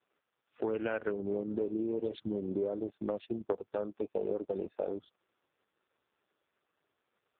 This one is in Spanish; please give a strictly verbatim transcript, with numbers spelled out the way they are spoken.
Fue la reunión de líderes mundiales más importante que haya organizado usted.